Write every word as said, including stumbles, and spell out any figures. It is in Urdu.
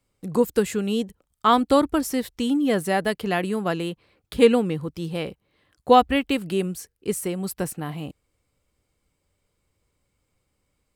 گفت و شنید عام طور پر صرف تین یا زیادہ کھلاڑیوں والے کھیلوں میں ہوتی ہے، کوآپریٹو گیمز اس سے مستثنیٰ ہیں۔